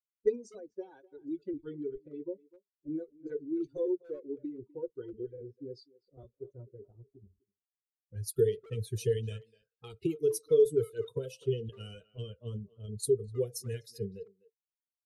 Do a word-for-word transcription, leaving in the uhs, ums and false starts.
things like that that we can bring to the table, and that, that we hope that will be incorporated as this uh, puts out their document. That's great. Thanks for sharing that. Uh, Pete, let's close with a question uh, on, on, on sort of what's next in the,